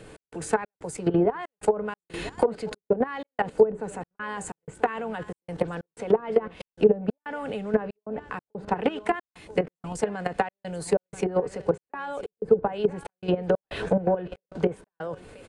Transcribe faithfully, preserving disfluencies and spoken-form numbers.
impulsar la posibilidad de reforma constitucional. Las Fuerzas Armadas arrestaron al presidente Manuel Zelaya y lo enviaron en un avión a Costa Rica. Desde entonces el mandatario denunció haber sido secuestrado y que su país está viviendo un golpe de Estado.